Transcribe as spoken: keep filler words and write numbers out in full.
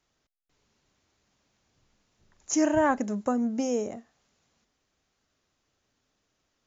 теракт в бомбее